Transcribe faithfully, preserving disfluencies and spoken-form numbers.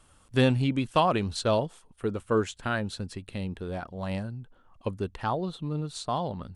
Then he bethought himself, for the first time since he came to that land, of the Talisman of Solomon,